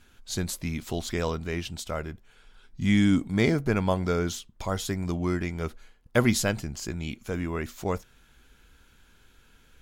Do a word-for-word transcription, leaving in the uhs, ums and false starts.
since the full-scale invasion started. You may have been among those parsing the wording of every sentence in the February fourth